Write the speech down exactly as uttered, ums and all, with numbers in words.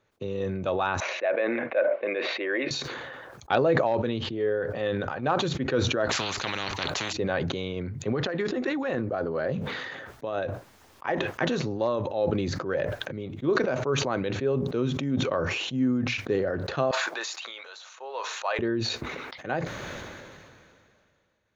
in the last seven that in this series. I like Albany here, and not just because Drexel is coming off that Tuesday night game, in which I do think they win, by the way, but I, I just love Albany's grit. I mean, you look at that first line midfield, those dudes are huge. They are tough. This team is full of fighters, and I